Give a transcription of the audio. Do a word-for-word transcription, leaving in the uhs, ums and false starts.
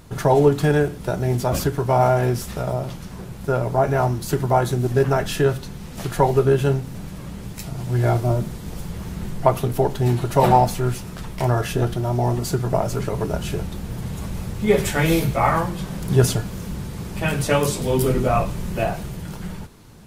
Patrol lieutenant. That means I supervise the, the right now I'm supervising the midnight shift patrol division. Uh, we have uh, approximately fourteen patrol officers on our shift, and I'm one of the supervisors over that shift. You have training in firearms? Yes, sir. Kind of tell us a little bit about that.